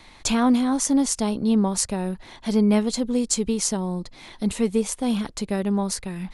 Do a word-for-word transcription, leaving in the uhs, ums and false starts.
townhouse and estate near Moscow had inevitably to be sold, and for this they had to go to Moscow.